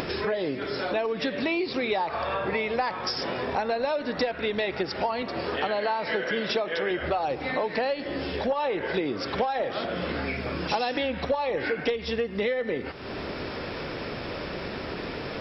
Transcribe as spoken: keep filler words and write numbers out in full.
trade. Now, would you please react, relax, and allow the Deputy make his point, and I'll ask the Taoiseach to reply. Okay? Quiet, please. Quiet. And I mean quiet, in case you didn't hear me.